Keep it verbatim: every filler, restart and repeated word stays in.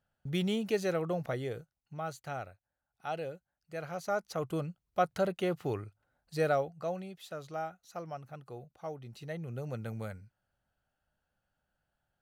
बिनि गेजेराव दंफायो मझधार आरो देरहासाद सावथुन पत्थर के फूल, जेराव गावनि फिसाज्ला सलमान खानखौ फाव दिन्थिनाय नुनो मोनदोंमोन।